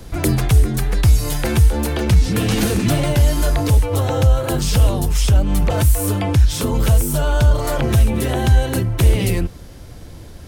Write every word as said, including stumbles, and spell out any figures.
Мейлі топырақ жауып жанбасын, жыл ғасырлар мәңгілікпен.